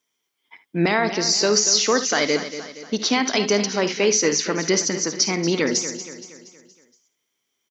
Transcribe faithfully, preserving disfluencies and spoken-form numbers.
Merrick is so short-sighted, he can't identify faces from a distance of ten meters.